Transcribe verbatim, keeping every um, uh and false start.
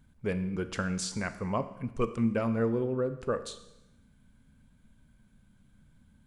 Then the terns snap them up and put them down their little red throats.